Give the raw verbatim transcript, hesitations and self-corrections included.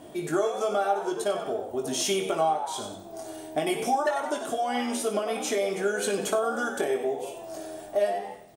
He drove them out of the temple with the sheep and oxen. And he poured out of the coins the money changers and turned their tables. And